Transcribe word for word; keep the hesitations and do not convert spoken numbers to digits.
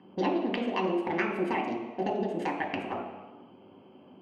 The only conclusive evidence for the man's sincerity is that he gives himself for a principal.